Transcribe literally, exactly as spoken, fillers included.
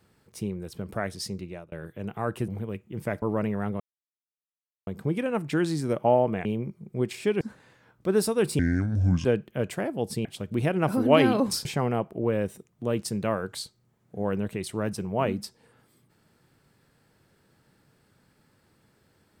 team that's been practicing together. And our kids, like, in fact, we're running around going, like, can we get enough jerseys of the all-man team? Which should have, but this other team, who's a, a travel team, like, we had enough oh, whites no. showing up with lights and darks, or in their case, reds and whites.